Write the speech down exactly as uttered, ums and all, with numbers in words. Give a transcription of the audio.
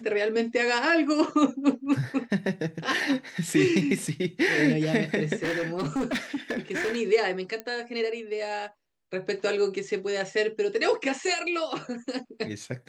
realmente haga algo. Sí, sí. Bueno, ya me expresé como... Es que son ideas, me encanta generar ideas respecto a algo que se puede hacer, pero tenemos que hacerlo. Exacto.